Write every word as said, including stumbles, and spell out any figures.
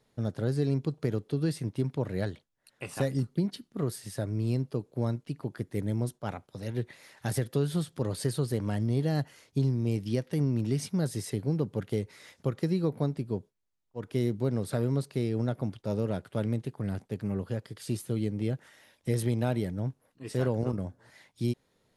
bueno, a través del input, pero todo es en tiempo real. O sea, Exacto. el pinche procesamiento cuántico que tenemos para poder hacer todos esos procesos de manera inmediata en milésimas de segundo. Porque, ¿por qué digo cuántico? Porque, bueno, sabemos que una computadora actualmente con la tecnología que existe hoy en día es binaria, ¿no? Cero o Exacto. uno.